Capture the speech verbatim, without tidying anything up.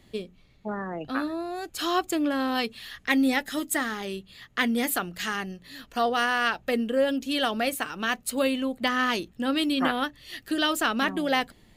ใช่อ๋อค่ะชอบจังเลยอันเนี้ยเข้าใจอันเนี้ยสำคัญเพราะว่าเป็นเรื่องที่เราไม่สามารถช่วยลูกได้เนาะไม่นี่ค่ะเนาะคือเราสามารถดูแลใช่